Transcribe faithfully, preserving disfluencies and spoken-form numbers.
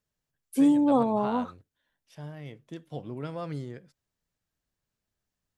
เคยเห็นแต่จริงเหรอผ่านๆใช่ที่ผมรู้นะว่ามี